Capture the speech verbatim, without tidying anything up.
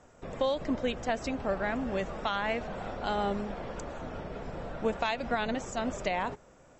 Full complete testing program with five um, with five agronomists on staff.